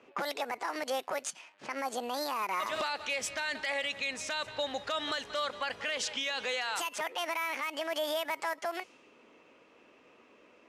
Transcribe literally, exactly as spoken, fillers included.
खुल के बताओ, मुझे कुछ समझ नहीं आ रहा। पाकिस्तान तहरीक इंसाफ को मुकम्मल तौर पर क्रश किया गया। अच्छा छोटे इमरान खान जी, मुझे ये बताओ, तुम